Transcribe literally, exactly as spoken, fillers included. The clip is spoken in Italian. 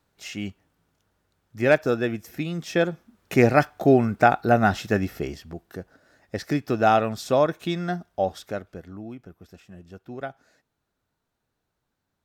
diretto da David Fincher, che racconta la nascita di Facebook. È scritto da Aaron Sorkin, Oscar per lui, per questa sceneggiatura.